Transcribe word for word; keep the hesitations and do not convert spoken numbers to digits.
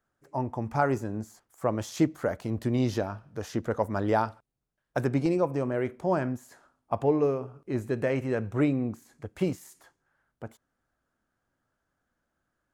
on comparisons from a shipwreck in Tunisia, the shipwreck of Malia. At the beginning of the Homeric poems, Apollo is the deity that brings the peace, but